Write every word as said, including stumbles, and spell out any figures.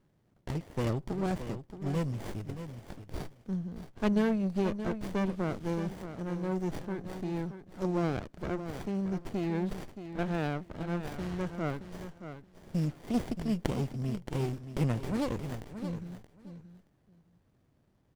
I failed to work it. Let me see this. Mm-hmm. I know you get know upset you about this, and I know this hurts you a lot. I've seen the tears, I have, and I've seen the hugs. He physically gave me a, an address. Mm-hmm.